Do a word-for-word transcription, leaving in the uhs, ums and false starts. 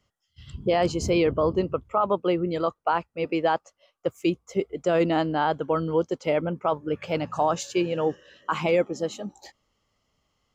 yeah, as you say, you're building, but probably when you look back, maybe that defeat down in uh, the Burn Road determined probably kind of cost you, you know, a higher position.